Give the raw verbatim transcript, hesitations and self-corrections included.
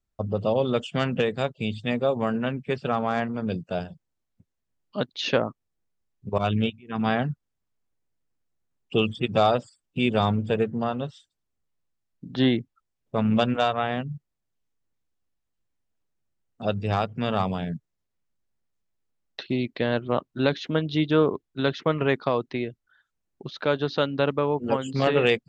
अब बताओ, लक्ष्मण रेखा खींचने का वर्णन किस रामायण में मिलता है? अच्छा। वाल्मीकि रामायण, तुलसीदास की रामचरितमानस, जी। कंबन रामायण, अध्यात्म रामायण। ठीक है। रा- लक्ष्मण जी जो लक्ष्मण रेखा होती है उसका जो संदर्भ है वो कौन लक्ष्मण से? रेखा